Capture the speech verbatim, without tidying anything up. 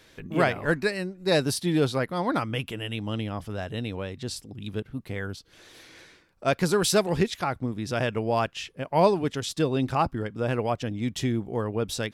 right. Know. Or and, yeah, the studio's like, well, we're not making any money off of that anyway. Just leave it. Who cares? Because uh, there were several Hitchcock movies I had to watch, all of which are still in copyright, but I had to watch on YouTube or a website